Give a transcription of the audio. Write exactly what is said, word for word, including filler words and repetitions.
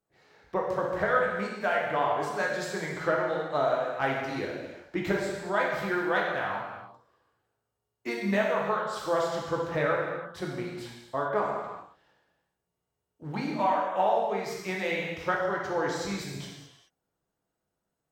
But prepare to meet thy God. Isn't that just an incredible uh, idea? Because right here, right now, it never hurts for us to prepare to meet our God. We are always in a preparatory season